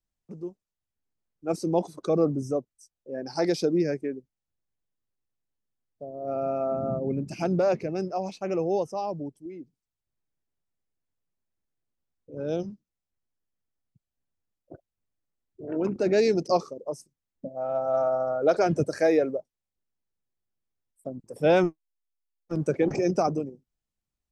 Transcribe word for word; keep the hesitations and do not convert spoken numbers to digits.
برضه نفس الموقف اتكرر بالظبط، يعني حاجه شبيهه كده. ف... والامتحان بقى كمان اوحش حاجه لو هو صعب وطويل، فاهم؟ وانت جاي متاخر اصلا. ف... لك ان تتخيل بقى. فانت فاهم، انت كانك انت على الدنيا.